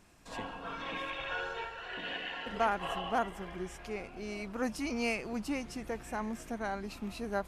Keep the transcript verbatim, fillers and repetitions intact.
Bardzo, bardzo bliskie i w rodzinie u dzieci tak samo staraliśmy się zawsze